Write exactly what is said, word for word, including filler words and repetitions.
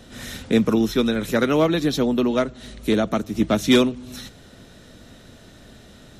en producción de energías renovables y, en segundo lugar, que la participación